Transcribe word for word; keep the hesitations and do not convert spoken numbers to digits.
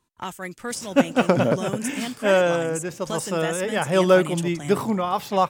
offering personal banking, loans and credit lines, uh, dus dat was uh, ja, heel leuk om die, de groene afslag